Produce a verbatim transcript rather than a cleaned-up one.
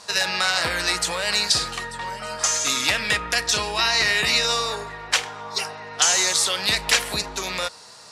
De my early twenties y en mi pecho hay herido. Ayer soñé que fui tu madre.